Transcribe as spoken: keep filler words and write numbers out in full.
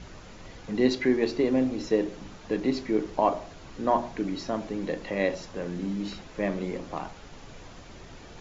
In this previous statement, he said the dispute ought not to be something that tears the Lee family apart.